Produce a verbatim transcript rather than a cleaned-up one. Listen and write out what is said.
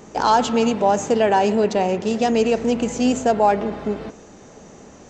आज मेरी बॉस से लड़ाई हो जाएगी या मेरी अपने किसी सब